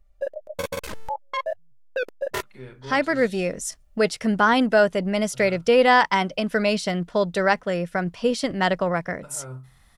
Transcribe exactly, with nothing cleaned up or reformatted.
Hybrid reviews, which combine both administrative data and information pulled directly from patient medical records.